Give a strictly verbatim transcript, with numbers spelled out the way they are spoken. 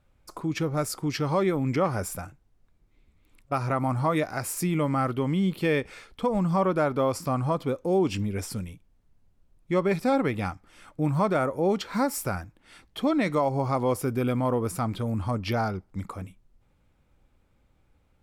کوچه پس کوچه های اونجا هستن. قهرمان های اصیل و مردمی که تو اونها رو در داستانهات به اوج میرسونی. یا بهتر بگم اونها در اوج هستن، تو نگاه و حواس دل ما رو به سمت اونها جلب میکنی.